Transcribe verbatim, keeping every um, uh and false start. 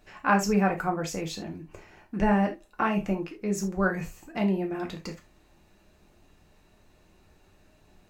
as we had a conversation that I think is worth any amount of difference.